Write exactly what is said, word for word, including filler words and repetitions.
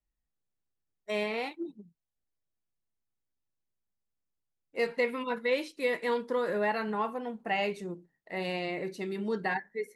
É, eu teve uma vez que entrou, eu era nova num prédio, é, eu tinha me mudado.